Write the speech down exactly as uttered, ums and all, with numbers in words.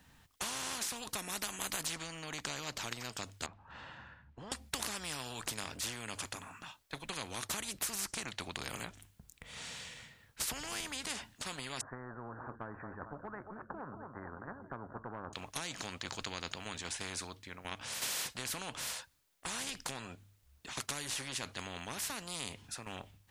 ああ、そうか、まだまだ自分の理解は足りなかった。もっと神は大きな自由な方なんだってことが分かり続けるってことだよね。その意味で神は創造破壊主義者。ここでイコンっていうね、多分言葉だと思う。アイコンっていう言葉だと思うんですよ、創造っていうのが。で、そのアイコン破壊主義者ってもうまさにその